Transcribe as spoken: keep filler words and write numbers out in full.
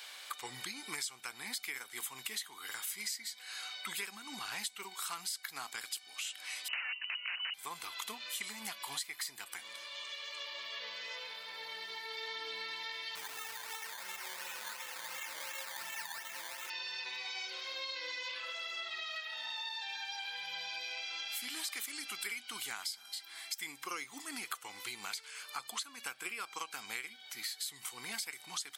Εκπομπή με ζωντανές και ραδιοφωνικές ηχογραφήσεις του Γερμανού μαέστρου Hans Knappertsbusch ογδόντα οκτώ με χίλια εννιακόσια εξήντα πέντε. Φίλες και φίλοι του Τρίτου, γεια σας. Στην προηγούμενη εκπομπή μας ακούσαμε τα τρία πρώτα μέρη της Συμφωνίας αριθμός επτά